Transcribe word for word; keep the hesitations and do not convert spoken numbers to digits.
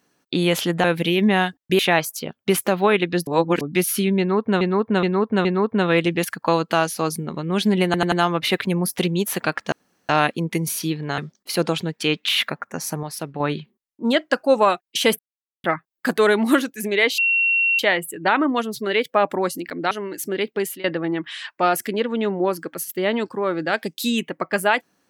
И если да, время без счастья, без того или без другого, без сиюминутного, минутного, минутного, минутного или без какого-то осознанного, нужно ли нам, нам вообще к нему стремиться как-то а, интенсивно? Все должно течь как-то само собой. Нет такого счастья, который может измерять счастье. Да, мы можем смотреть по опросникам, даже смотреть по исследованиям, по сканированию мозга, по состоянию крови, да, какие-то показатели